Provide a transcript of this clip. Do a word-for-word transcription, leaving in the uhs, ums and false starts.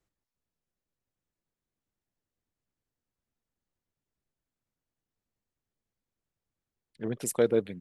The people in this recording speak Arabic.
يا بنت سكاي دايفنج.